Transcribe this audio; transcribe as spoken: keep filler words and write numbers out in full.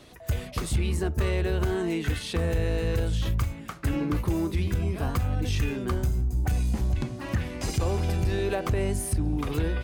Je suis un pèlerin et je cherche où me conduira le chemin. Les portes de la paix s'ouvrent.